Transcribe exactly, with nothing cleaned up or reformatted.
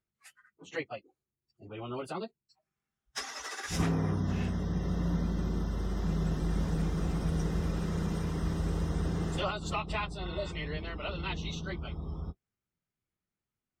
Straight pipe. Anybody want to know what it sounds like? Still has the stock cats and the resonator in there, but other than that, she's straight pipe.